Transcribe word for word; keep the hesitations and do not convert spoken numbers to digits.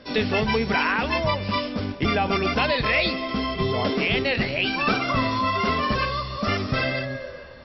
Son muy bravos. Y la voluntad del rey no tiene rey.